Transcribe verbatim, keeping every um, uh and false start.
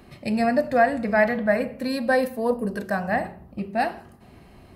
இங்கே வந்து twelve divided by three by four கொடுத்துருக்காங்க. இப்போ